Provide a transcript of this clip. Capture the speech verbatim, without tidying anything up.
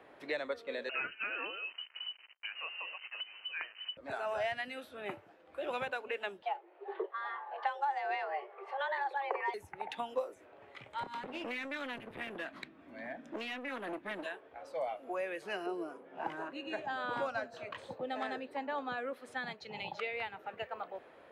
Kitu gani ambacho kinaendelea? Sasa yananihusu nini? Kwa hiyo kama kudate na mkia. Ah, nitongoze wewe. Si unaona na swali ni rahisi, nitongoze. Ah, niambie unanipenda. Eh? Niambie unanipenda. Ah, so hapo. Wewe sema. Ah. Gigi, uh, kuna mwana mitandao maarufu sana nchini Nigeria anafahamika kama Bob